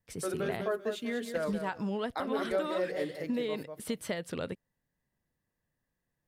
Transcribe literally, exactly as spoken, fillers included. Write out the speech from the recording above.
Siis for the most part this year, so mitä mulle tapahtuu, niin sit se, että sulla